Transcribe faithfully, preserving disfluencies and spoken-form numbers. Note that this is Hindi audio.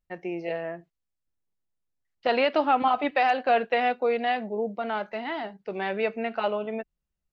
नतीजा है। चलिए, तो हम आप ही पहल करते हैं, कोई ना एक ग्रुप बनाते हैं, तो मैं भी अपने कॉलोनी में